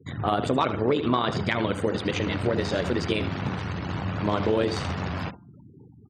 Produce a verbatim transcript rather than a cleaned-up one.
Uh, there's a lot of great mods to download for this mission and for this uh, for this game. Come on, boys.